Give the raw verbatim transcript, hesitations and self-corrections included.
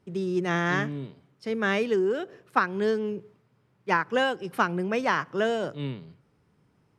ดีนะใช่ไหมหรือฝั่งหนึ่งอยากเลิกอีกฝั่งหนึ่งไม่อยากเลิก